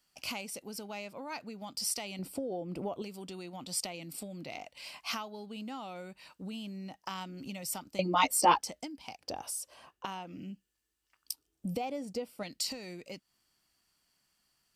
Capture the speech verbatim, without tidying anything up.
case, it was a way of, all right, we want to stay informed. What level do we want to stay informed at? How will we know when, um, you know, something might start to impact us? Um, that is different too. It